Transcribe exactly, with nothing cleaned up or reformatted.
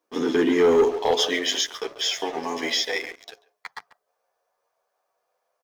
The video also uses clips from the movie Saved.